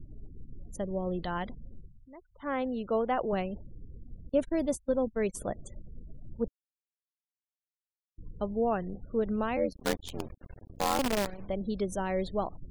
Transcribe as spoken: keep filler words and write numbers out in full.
said Wally Dodd. "Next time you go that way, give her this little bracelet, with of one who admires virtue far more than he desires wealth."